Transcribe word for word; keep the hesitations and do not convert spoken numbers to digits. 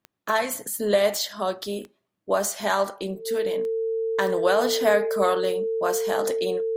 Ice sledge hockey was held in Turin, and Welsh air curling was held in